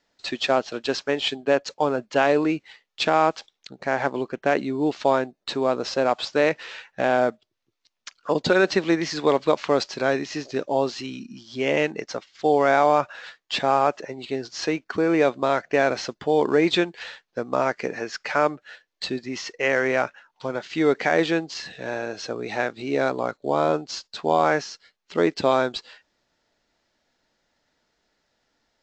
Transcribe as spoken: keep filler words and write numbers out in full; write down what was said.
two charts that I just mentioned. That's on a daily chart. Okay, have a look at that. You will find two other setups there. Uh, Alternatively, this is what I've got for us today. This is the Aussie Yen. It's a four hour chart, and you can see clearly I've marked out a support region. The market has come to this area on a few occasions. Uh, so we have here like once, twice, three times.